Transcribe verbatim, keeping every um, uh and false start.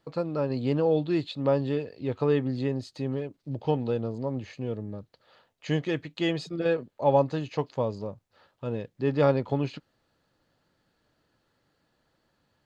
Zaten de hani yeni olduğu için bence yakalayabileceğin Steam'i bu konuda en azından düşünüyorum ben. Çünkü Epic Games'in de avantajı çok fazla. Hani dedi hani konuştuk